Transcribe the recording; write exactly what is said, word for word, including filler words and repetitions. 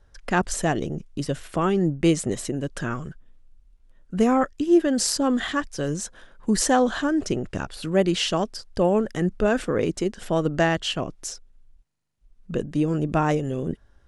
Cab selling is a fine business in the town. There are even some hatters who sell hunting caps ready shot, torn and perforated for the bad shots. But the only buyer known